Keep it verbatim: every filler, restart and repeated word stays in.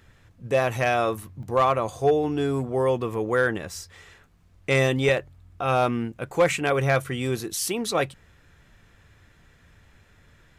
that have brought a whole new world of awareness. And yet, um, a question I would have for you is, it seems like